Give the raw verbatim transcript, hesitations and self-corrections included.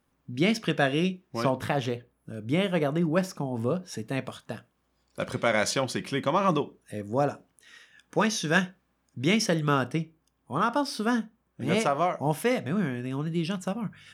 bien se préparer ouais. son trajet. Euh, bien regarder où est-ce qu'on va, c'est important. La préparation, c'est clé, comme en rando. Et voilà. Point suivant, bien s'alimenter. On en parle souvent. Un gars de saveur. On fait, mais oui, on est des gens de saveur.